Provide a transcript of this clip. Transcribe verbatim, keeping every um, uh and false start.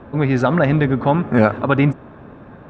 irgendwelche Sammlerhände gekommen, ja. aber den